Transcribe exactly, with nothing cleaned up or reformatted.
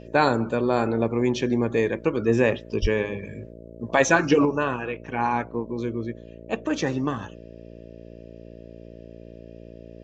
tanta là nella provincia di Matera, è proprio deserto, c'è un paesaggio lunare, Craco, cose così. E poi c'è il mare.